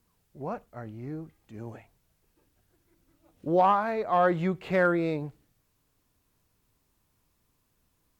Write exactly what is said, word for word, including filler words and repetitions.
What are you doing? Why are you carrying